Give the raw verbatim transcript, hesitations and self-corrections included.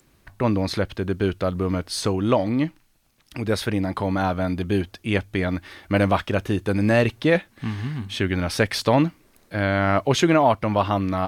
då hon släppte debutalbumet So Long. Och dessförinnan kom även debut-E P:n med den vackra titeln Närke mm. tjugohundrasexton. Uh, och tjugohundraarton var Hanna